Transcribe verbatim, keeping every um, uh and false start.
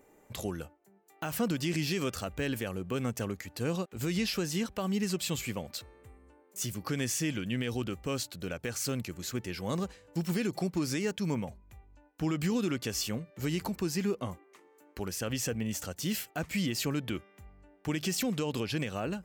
Contrôle. Afin de diriger votre appel vers le bon interlocuteur, veuillez choisir parmi les options suivantes. Si vous connaissez le numéro de poste de la personne que vous souhaitez joindre, vous pouvez le composer à tout moment. Pour le bureau de location, veuillez composer le un. Pour le service administratif, appuyez sur le deux. Pour les questions d'ordre général,